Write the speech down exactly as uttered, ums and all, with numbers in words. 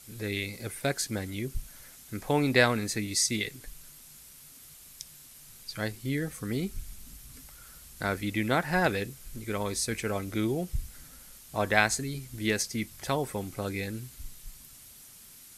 the effects menu and pulling down until you see it. It's right here for me. Now if you do not have it, you could always search it on Google. Audacity V S T telephone plugin.